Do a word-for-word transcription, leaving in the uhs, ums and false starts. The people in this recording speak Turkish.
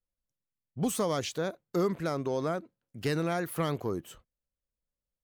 Bu savaşta ön planda olan General Franco'ydu.